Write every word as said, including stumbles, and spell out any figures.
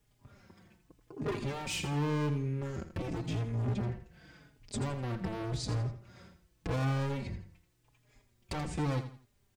that you should not be the gym leader. It's one more door, so bye. Don't feel like